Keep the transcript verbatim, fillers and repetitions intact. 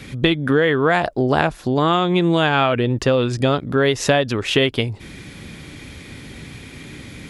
Big Gray Rat laughed long and loud until his gaunt gray sides were shaking.